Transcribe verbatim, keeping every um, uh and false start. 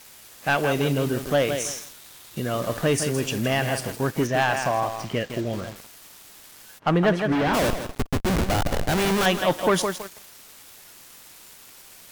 That way they know their place. You know, a place in which a man has to work his ass off to get a woman. I mean, that's reality. I mean, like, of course,